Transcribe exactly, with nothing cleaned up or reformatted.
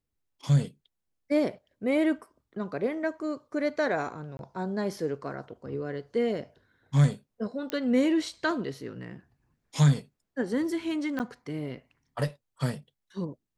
はい。で、メールくなんか連絡くれたら、あの、案内するからとか言われて、はい。いや、ほんとにメールしたんですよね。はい。ただ全然返事なくて。あれ？はい。そう。